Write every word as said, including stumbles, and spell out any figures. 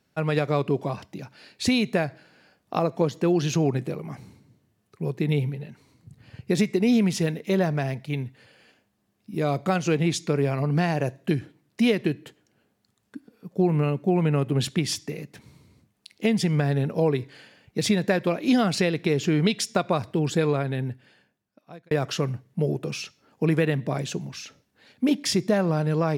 Maailma jakautuu kahtia. Siitä alkoi sitten uusi suunnitelma. Luotiin ihminen. Ja sitten ihmisen elämäänkin ja kansojen historiaan on määrätty tietyt kulminoitumispisteet. Ensimmäinen oli, ja siinä täytyy olla ihan selkeä syy, miksi tapahtuu sellainen aikajakson muutos, oli vedenpaisumus. Miksi tällainen laite